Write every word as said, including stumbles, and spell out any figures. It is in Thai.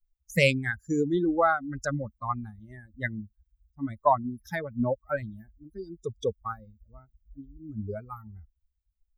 เซ็งอ่ะคือไม่รู้ว่ามันจะหมดตอนไหนอ่ะอย่างสมัยก่อนมีไข้หวัดนกอะไรเงี้ยมันก็ยังจบๆไปแต่ว่าอันนี้มันเหมือนเรื้อรังอ่ะ